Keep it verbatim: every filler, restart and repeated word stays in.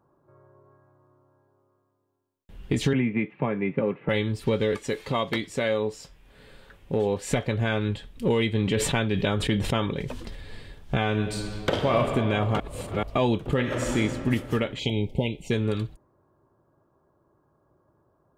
It's really easy to find these old frames, whether it's at car boot sales or second-hand, or even just handed down through the family. And quite often they'll have old prints, these reproduction prints in them.